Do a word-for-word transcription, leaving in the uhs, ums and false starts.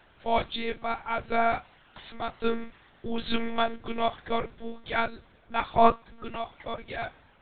fojia aza qismatim, o'zimman gunohkor bu gal nahot gunohkorga